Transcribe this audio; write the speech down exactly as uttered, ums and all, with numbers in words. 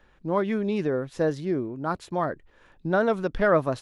Nor you neither, says you, not smart. None of the pair of us